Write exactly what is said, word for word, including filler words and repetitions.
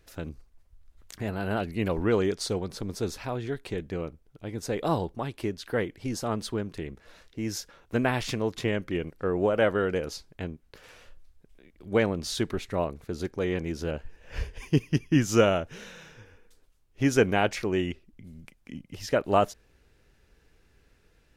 And, and, I, you know, really, it's so when someone says, how's your kid doing? I can say, oh, my kid's great. He's on swim team. He's the national champion or whatever it is. And Waylon's super strong physically, and he's a, he's a, he's a naturally, he's got lots